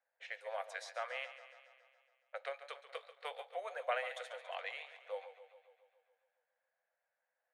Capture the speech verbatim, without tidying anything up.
išli dvoma cestami. A to, to, to, to, to pôvodné balenie, čo sme mali, to